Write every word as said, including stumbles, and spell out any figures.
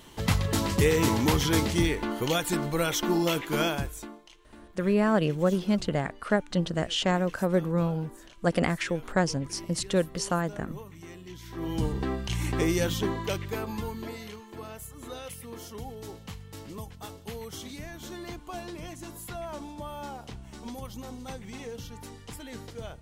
Эй, мужики, хватит брашку лакать. The reality of what he hinted at crept into that shadow-covered room like an actual presence and stood beside them.